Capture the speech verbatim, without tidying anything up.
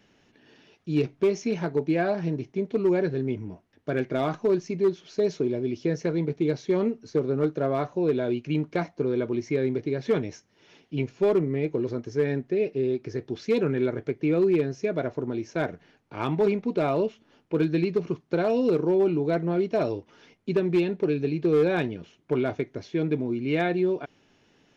y especies acopiadas en distintos lugares del mismo. Para el trabajo del sitio del suceso y las diligencias de investigación se ordenó el trabajo de la Vicrim Castro de la Policía de Investigaciones, informe con los antecedentes eh, que se expusieron en la respectiva audiencia para formalizar a ambos imputados por el delito frustrado de robo en lugar no habitado y también por el delito de daños, por la afectación de mobiliario